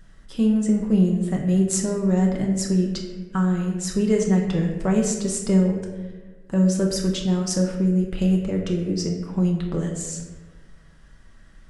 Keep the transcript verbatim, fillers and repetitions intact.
Kings and queens that made so red and sweet, aye, sweet as nectar, thrice distilled, those lips which now so freely paid their dues in coined bliss.